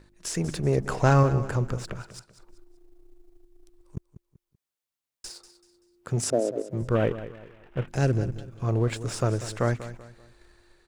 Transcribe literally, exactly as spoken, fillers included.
It seemed to me a cloud encompassed us, concise and bright, of adamant on which the sun is striking.